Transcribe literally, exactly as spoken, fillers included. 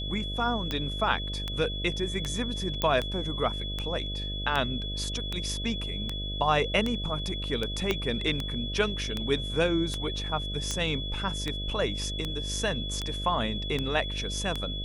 We found, in fact, that it is exhibited by a photographic plate, and, strictly speaking, by any particular taken in conjunction with those which have the same passive place in the sense defined in Lecture seven.